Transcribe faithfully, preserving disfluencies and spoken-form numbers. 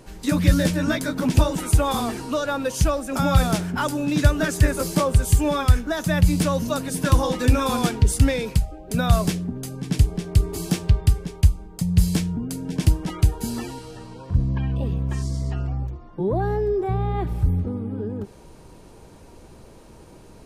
You get lifted like a composer's arm. Lord, I'm the chosen one. uh, I won't need unless there's a frozen swan. Laugh at these old fuckers still holding on. It's me, no. It's wonderful.